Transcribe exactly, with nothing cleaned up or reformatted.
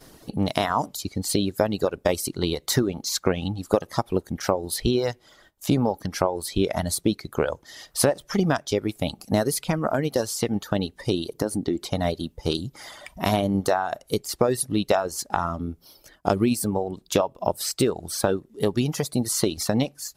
In out, you can see you've only got a basically a two inch screen. You've got a couple of controls here, a few more controls here, and a speaker grill. So that's pretty much everything. Now this camera only does seven twenty p, it doesn't do ten eighty p, and uh, it supposedly does um, a reasonable job of stills. So it'll be interesting to see. So next